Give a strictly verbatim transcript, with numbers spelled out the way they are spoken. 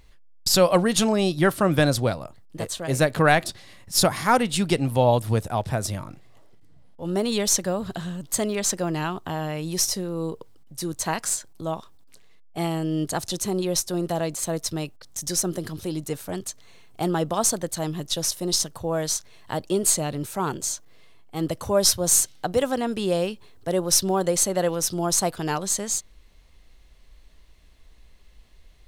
So originally, you're from Venezuela. That's right. Is that correct? So how did you get involved with Al Pazian? Well, many years ago, uh, ten years ago now, I used to do tax law. And after ten years doing that, I decided to make to do something completely different. And my boss at the time had just finished a course at INSEAD in France. And the course was a bit of an M B A, but it was more, they say that it was more psychoanalysis.